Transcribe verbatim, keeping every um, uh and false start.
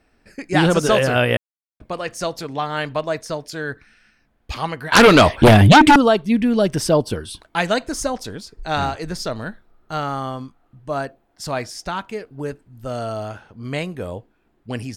yeah, it's a seltzer. Oh, yeah. Bud Light Seltzer Lime, Bud Light Seltzer Pomegranate. I don't know. Yeah, you do like you do like the seltzers. I like the seltzers uh, in the summer, um, but so I stock it with the mango when he's